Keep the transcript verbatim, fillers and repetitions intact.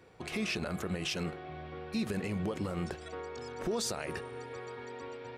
location information, even in woodland, poolside,